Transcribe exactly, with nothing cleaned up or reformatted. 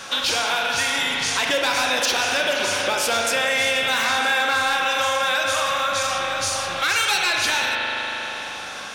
اگه بغلت کرده بگو وسط این همه